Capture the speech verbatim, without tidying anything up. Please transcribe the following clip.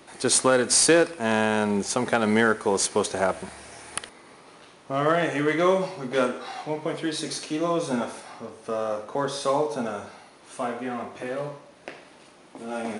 Just let it sit and some kind of miracle is supposed to happen. Alright, here we go. We've got one point three six kilos and a, of uh, coarse salt in a five gallon pail. Then I'm going